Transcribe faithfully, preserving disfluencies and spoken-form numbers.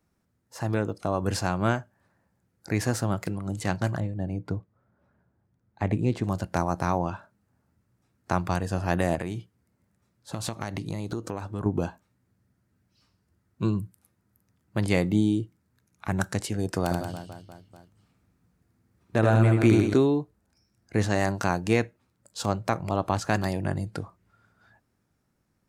Sambil tertawa bersama, Risa semakin mengencangkan ayunan itu. Adiknya cuma tertawa-tawa. Tanpa Risa sadari, sosok adiknya itu telah berubah. Hmm, menjadi anak kecil itu lagi. Dalam mimpi itu, Risa yang kaget sontak melepaskan ayunan itu.